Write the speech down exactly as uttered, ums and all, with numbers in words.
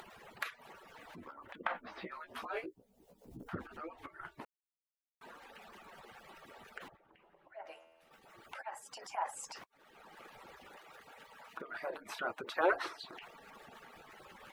Mount it on the ceiling plate. Turn it over. Ready. Press to test. Go ahead and start the test.